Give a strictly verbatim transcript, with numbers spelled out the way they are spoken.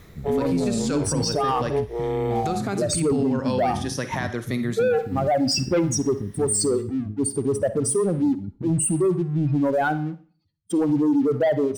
Like he's just so prolific. Like those kinds of people were always just like had their fingers in. Magari si pensi che fosse questo, questa persona di un studente di diciannove anni, cioè quando voi ricordate